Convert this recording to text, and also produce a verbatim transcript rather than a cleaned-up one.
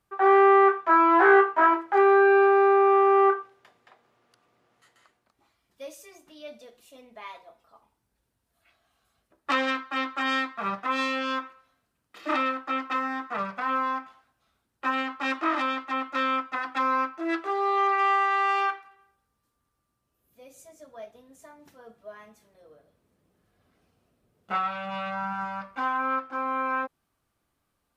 This is the Egyptian battle call. This is a wedding song for a bride renewal.